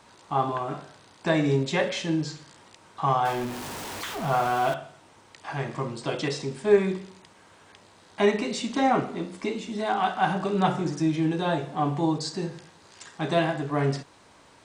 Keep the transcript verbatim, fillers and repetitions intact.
I'm on daily injections, I'm uh, having problems digesting food, and it gets you down. It gets you down. I, I have got nothing to do during the day. I'm bored stiff. I don't have the brain to